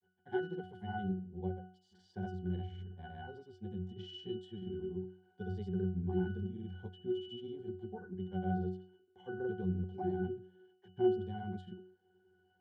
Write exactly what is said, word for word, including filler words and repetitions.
as to defining what success is measured as, in addition to the state of mind that you'd hope to achieve, is important because part of building the plan comes down to